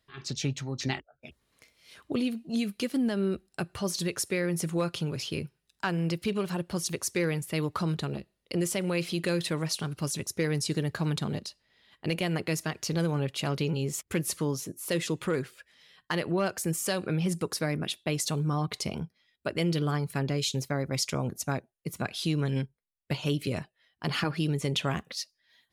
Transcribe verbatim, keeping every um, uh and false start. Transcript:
attitude towards networking. Well, you've, you've given them a positive experience of working with you. And if people have had a positive experience, they will comment on it. In the same way, if you go to a restaurant and have a positive experience, you're going to comment on it. And again, that goes back to another one of Cialdini's principles, it's social proof. And it works in so, I mean, his book's very much based on marketing, but the underlying foundation is very, very strong. It's about, it's about human behavior and how humans interact.